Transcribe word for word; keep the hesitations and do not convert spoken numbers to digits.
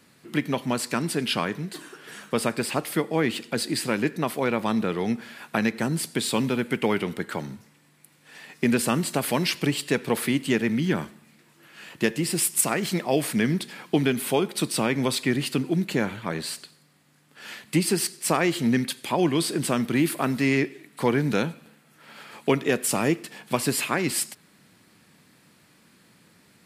Blick nochmals ganz entscheidend, was sagt, es hat für euch als Israeliten auf eurer Wanderung eine ganz besondere Bedeutung bekommen. Interessant, davon spricht der Prophet Jeremia, der dieses Zeichen aufnimmt, um dem Volk zu zeigen, was Gericht und Umkehr heißt. Dieses Zeichen nimmt Paulus in seinem Brief an die Korinther und er zeigt, was es heißt,